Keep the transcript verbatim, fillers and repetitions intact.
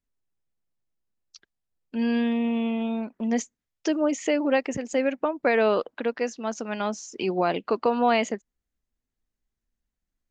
Mm, no estoy muy segura que es el Cyberpunk, pero creo que es más o menos igual. Co- ¿Cómo es el?